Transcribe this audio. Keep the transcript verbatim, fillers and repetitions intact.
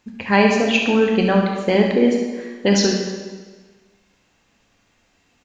Kaiserstuhl genau dieselbe ist, resultiert